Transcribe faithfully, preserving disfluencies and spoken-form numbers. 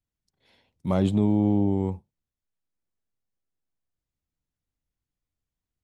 Mas no.